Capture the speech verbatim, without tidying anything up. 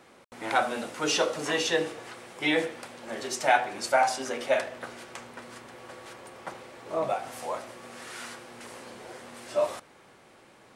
You're going to have them in the push-up position here, and they're just tapping as fast as they can. Oh. Back and forth. So.